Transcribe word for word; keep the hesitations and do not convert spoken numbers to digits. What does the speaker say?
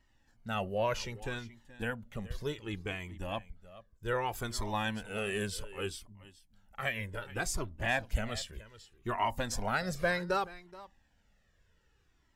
Now, Washington, they're completely banged up. Their offensive line uh, is, is, I mean, that, that's a bad chemistry. Your offensive line is banged up.